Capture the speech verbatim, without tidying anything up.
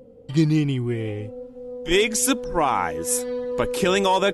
Anyway. Big surprise. But killing all the